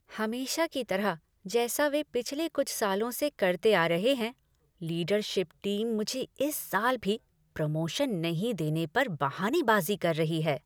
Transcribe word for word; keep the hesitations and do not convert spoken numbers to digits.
हमेशा की तरह जैसा वे पिछले कुछ सालों से करते आ रहे हैं, लीडरशिप टीम मुझे इस साल भी प्रमोशन नहीं देने पर बहानेबाज़ी कर रही है।